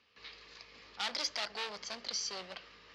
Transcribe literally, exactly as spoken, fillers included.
адрес торгового центра север